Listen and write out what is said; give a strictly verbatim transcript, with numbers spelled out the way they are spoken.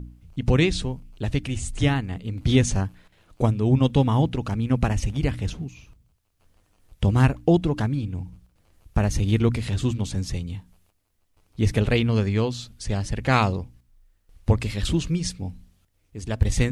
Y por eso la fe cristiana empieza cuando uno toma otro camino para seguir a Jesús. Tomar otro camino para seguir lo que Jesús nos enseña. Y es que el reino de Dios se ha acercado, porque Jesús mismo es la presencia